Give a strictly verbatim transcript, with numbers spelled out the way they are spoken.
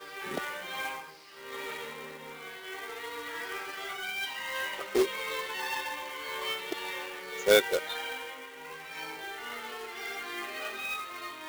ساتر.